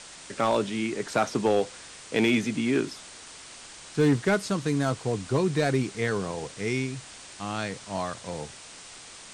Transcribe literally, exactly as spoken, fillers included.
technology accessible and easy to use. So you've got something now called GoDaddy Airo, A I R O.